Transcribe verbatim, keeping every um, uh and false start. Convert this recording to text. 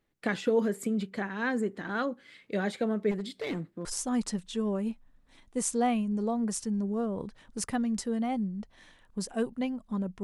cachorro assim de casa e tal, eu acho que é uma perda de tempo. Sight of joy. This lane, the longest in the world, was coming to an end, was opening on a